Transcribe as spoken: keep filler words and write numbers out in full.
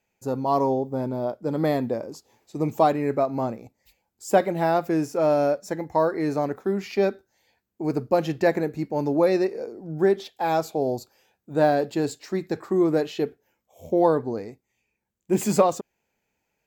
a model than a, than a man does. So them fighting about money. Second half is, uh, second part is on a cruise ship with a bunch of decadent people, and the way that uh, rich assholes that just treat the crew of that ship horribly. This is also